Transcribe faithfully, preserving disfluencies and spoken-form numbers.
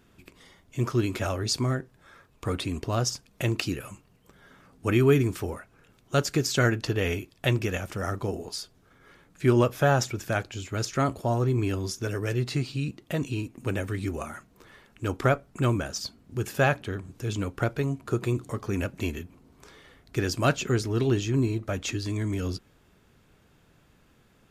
including Calorie Smart, Protein Plus, and Keto. What are you waiting for? Let's get started today and get after our goals. Fuel up fast with Factor's restaurant-quality meals that are ready to heat and eat whenever you are. No prep, no mess. With Factor, there's no prepping, cooking, or cleanup needed. Get as much or as little as you need by choosing your meals